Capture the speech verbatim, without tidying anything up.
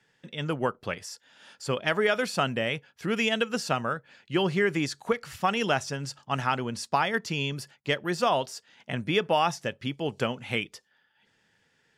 in the workplace. So every other Sunday through the end of the summer, you'll hear these quick, funny lessons on how to inspire teams, get results, and be a boss that people don't hate.